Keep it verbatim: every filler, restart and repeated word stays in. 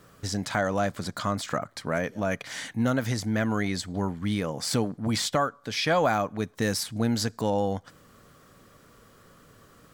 his entire life was a construct, right? Yeah. Like none of his memories were real. So we start the show out with this whimsical